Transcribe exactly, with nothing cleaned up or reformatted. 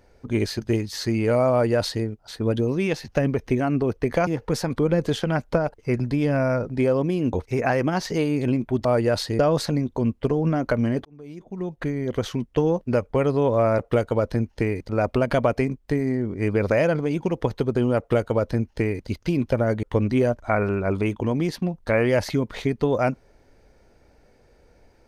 que se, te, se llevaba ya hace, hace varios días, se está investigando este caso y después se amplió la detención hasta el día, día domingo. Eh, además, eh, el imputado ya se, se le encontró una camioneta, un vehículo que resultó, de acuerdo a la placa patente, la placa patente eh, verdadera del vehículo, puesto que tenía una placa patente distinta a la que respondía al, al vehículo mismo, que había sido objeto antes